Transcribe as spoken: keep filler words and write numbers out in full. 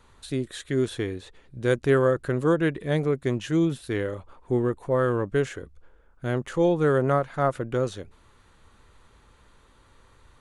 The excuse is that there are converted Anglican Jews there who require a bishop. I am told there are not half a dozen.